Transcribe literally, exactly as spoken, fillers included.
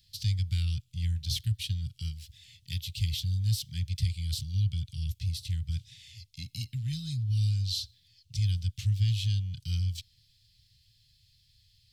thing about your description of education, and this may be taking us a little bit off piste here, but it, it really was, you know, the provision of